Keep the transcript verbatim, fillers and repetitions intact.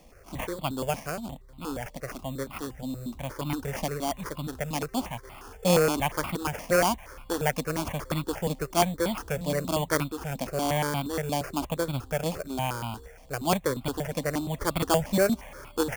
Así cuando baja y hasta que se convierte, se transforma en crisálida y se convierte en mariposa. Eh, la fase más fea es la que tiene esos espíritus urticantes que pueden provocar incluso en el caso de las mascotas de los perros la, la muerte. Entonces hay que tener mucha precaución y